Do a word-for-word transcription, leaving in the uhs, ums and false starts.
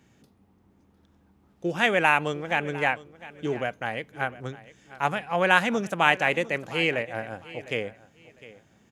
กูให้เวลามึงแล้วกันมึงอยากอยู่แบบไหนอ่ะมึงเอาให้เอาเวลาให้มึงสบายใจได้เต็มที่เลยอ่าโอเค